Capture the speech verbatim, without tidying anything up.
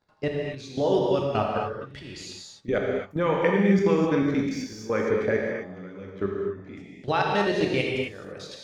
Enemies loathe one another in peace. Yeah. No, enemies loathe in peace is like a tagline that I like to repeat. Blackman is a game theorist.